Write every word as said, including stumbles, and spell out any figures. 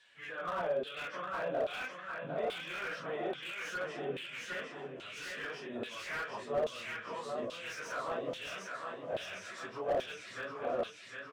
Justement, euh, je la la mais je mets ça, c'est c'est pour ça, c'est nécessairement, c'est toujours, c'est toujours,